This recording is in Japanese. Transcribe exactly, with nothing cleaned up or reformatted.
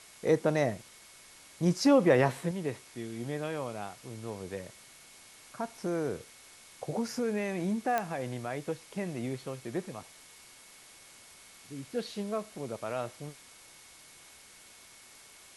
えっとね、日曜日は休みですっていう夢のような運動部で、かつ、ここ数年インターハイに毎年県で優勝して出てます。で一応進学校だから、その